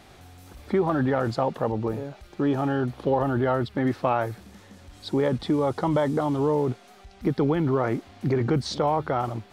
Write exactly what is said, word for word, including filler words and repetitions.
a few hundred yards out probably. Yeah. three hundred, four hundred yards, maybe five. So we had to uh, come back down the road, get the wind right, get a good stalk on them.